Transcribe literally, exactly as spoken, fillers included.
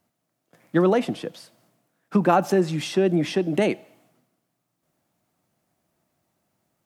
Your relationships, who God says you should and you shouldn't date.